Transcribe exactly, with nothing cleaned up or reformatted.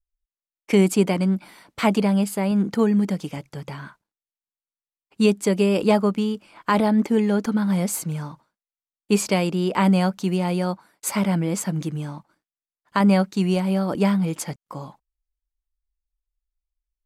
그 제단은 바디랑에 쌓인 돌무더기 같도다. 옛적에 야곱이 아람 들로 도망하였으며 이스라엘이 아내 얻기 위하여 사람을 섬기며 아내 얻기 위하여 양을 쳤고